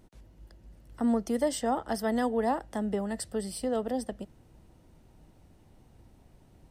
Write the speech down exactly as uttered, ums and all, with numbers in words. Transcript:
Amb motiu d'això es va inaugurar també una exposició d'obres de pintura.